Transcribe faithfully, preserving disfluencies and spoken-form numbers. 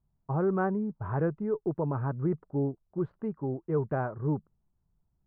अल्मानी भारतीय उपमहाद्वीपको कुस्तीको एउटा रूप।